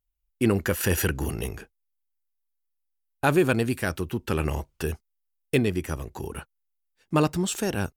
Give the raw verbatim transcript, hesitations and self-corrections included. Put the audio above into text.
in un caffè Fergunning. Aveva nevicato tutta la notte e nevicava ancora, ma l'atmosfera